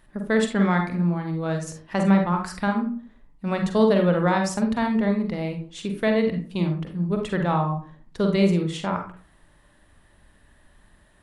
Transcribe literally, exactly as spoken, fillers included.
Her first remark in the morning was, "Has my box come?" And when told that it would arrive sometime during the day, she fretted and fumed and whipped her doll till Daisy was shocked.